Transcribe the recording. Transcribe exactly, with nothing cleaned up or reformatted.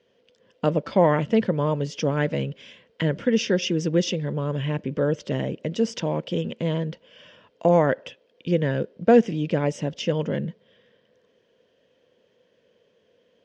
of a car. I think her mom was driving, and I'm pretty sure she was wishing her mom a happy birthday and just talking. And Art, you know, both of you guys have children.